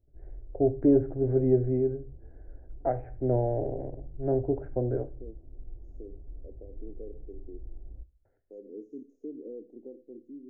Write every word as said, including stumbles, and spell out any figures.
com o peso que deveria vir, acho que não, não correspondeu. Sim, sim, concordo contigo. Eu percebo, concordo contigo